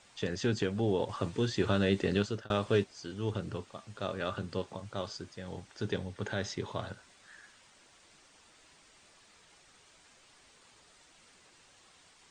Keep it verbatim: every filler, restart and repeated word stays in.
选秀节目我很不喜欢的一点就是它会植入很多广告，然后很多广告时间，我这点我不太喜欢。